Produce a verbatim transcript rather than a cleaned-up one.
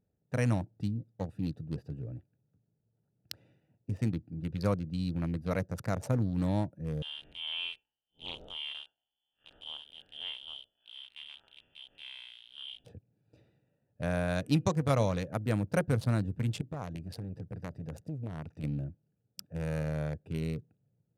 tre notti ho finito due stagioni. Essendo gli episodi di una mezz'oretta scarsa l'uno, eh, eh, in poche parole abbiamo tre personaggi principali che sono interpretati da Steve Martin, eh, che